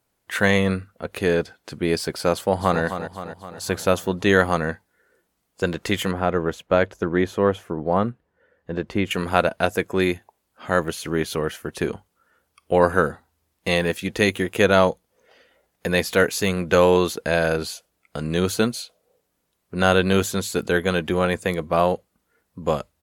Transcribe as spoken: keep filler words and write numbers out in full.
train a kid to be a successful hunter, a successful deer hunter, than to teach them how to respect the resource for one, and to teach them how to ethically harvest the resource for two, or her. And if you take your kid out and they start seeing does as a nuisance, not a nuisance that they're going to do anything about, but